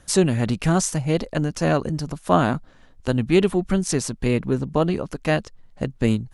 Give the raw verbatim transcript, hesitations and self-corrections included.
Sooner had he cast the head and the tail into the fire than a beautiful princess appeared where the body of the cat had been.